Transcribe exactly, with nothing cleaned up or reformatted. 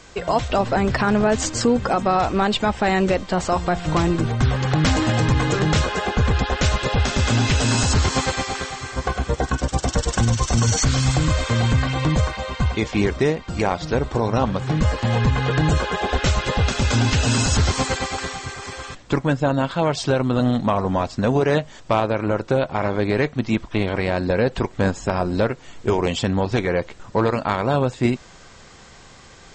Oft auf einen Karnevalszug, aber manchmal feiern wir das auch bei Freunden. Efirde Yaşlar programı. Türkmenistana habarçylarymyzyň maglumatyna görä, bazarlarda araba gerekmi diýip gygyrýarlar, türkmenistanlylar öwrenşen bolsa gerek. Olaryň agla basy